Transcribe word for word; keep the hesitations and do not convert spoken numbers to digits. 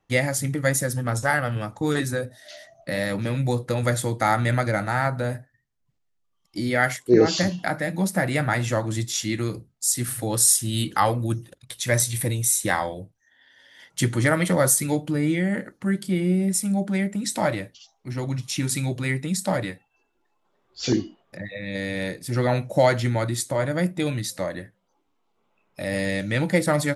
Guerra sempre vai ser as mesmas armas, a mesma coisa, é, o mesmo botão vai soltar a mesma granada. E eu acho que eu Isso. até, até gostaria mais de jogos de tiro se fosse algo que tivesse diferencial. Tipo, geralmente eu gosto de single player porque single player tem história. O jogo de tiro single player tem história. Sim. É, se eu jogar um C O D modo história, vai ter uma história. É, mesmo que a história não seja